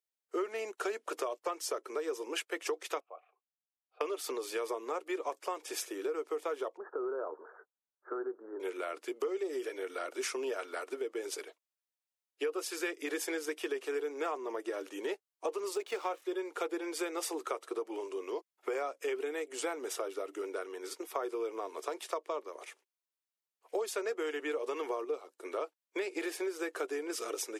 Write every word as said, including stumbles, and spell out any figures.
Örneğin Kayıp Kıta Atlantis hakkında yazılmış pek çok kitap var. Sanırsınız yazanlar bir Atlantisliyle röportaj yapmış da öyle yazmış. Şöyle giyinirlerdi, böyle eğlenirlerdi, şunu yerlerdi ve benzeri. Ya da size irisinizdeki lekelerin ne anlama geldiğini, adınızdaki harflerin kaderinize nasıl katkıda bulunduğunu veya evrene güzel mesajlar göndermenizin faydalarını anlatan kitaplar da var. Oysa ne böyle bir adanın varlığı hakkında, ne irisinizle kaderiniz arasındaki